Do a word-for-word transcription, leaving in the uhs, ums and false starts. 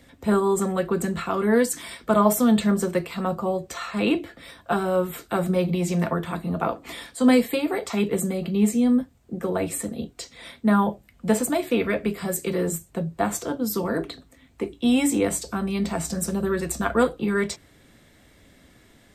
pills and liquids and powders, but also in terms of the chemical type of, of magnesium that we're talking about. So my favorite type is magnesium glycinate. Now, this is my favorite because it is the best absorbed, the easiest on the intestine. So in other words, it's not real irritating.